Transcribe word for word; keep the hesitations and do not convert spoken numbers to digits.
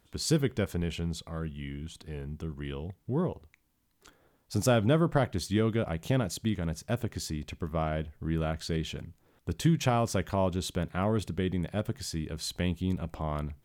Specific definitions are used in the real world. Since I have never practiced yoga, I cannot speak on its efficacy to provide relaxation. The two child psychologists spent hours debating the efficacy of spanking upon